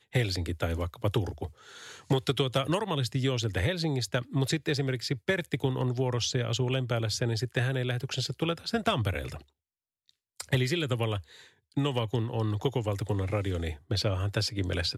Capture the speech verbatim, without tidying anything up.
Helsinki tai vaikkapa Turku. Mutta tuota, normaalisti joo sieltä Helsingistä, mutta sitten esimerkiksi Pertti, kun on vuorossa ja asuu Lempäälässä, niin sitten hänen lähetyksensä tulee taas sen Tampereelta. Eli sillä tavalla Nova, kun on koko valtakunnan radio, niin me saadaan tässäkin mielessä